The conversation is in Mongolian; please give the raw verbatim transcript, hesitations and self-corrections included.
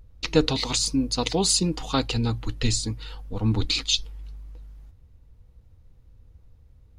Тэй тулгарсан залуусын тухай киног бүтээсэн уран бүтээлч.